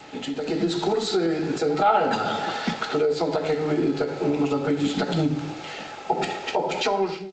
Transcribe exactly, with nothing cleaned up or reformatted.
Czyli takie dyskursy centralne, które są tak jakby, tak można powiedzieć, takim obciążeniem.